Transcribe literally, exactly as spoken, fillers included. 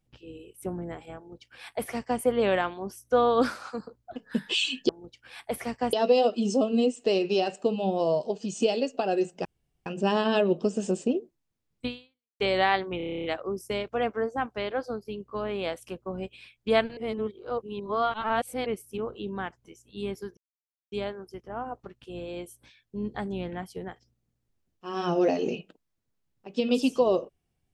que se homenajea mucho. Es que acá celebramos todo. mucho. Es que acá ya veo, y son este días como oficiales para descansar o cosas así. Sí, literal, mira, usted, por ejemplo, en San Pedro son cinco días que coge viernes, domingo, hace festivo y martes. Y esos días no se trabaja porque es mm, a nivel nacional. Ah, órale. Aquí en Sí. México